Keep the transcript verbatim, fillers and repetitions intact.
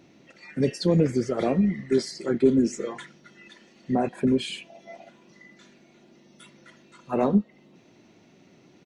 The next one is this Aram. This again is a matte finish Aram.